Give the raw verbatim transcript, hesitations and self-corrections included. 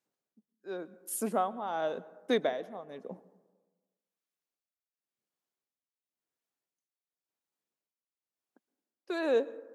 呃四川话对白唱那种。对。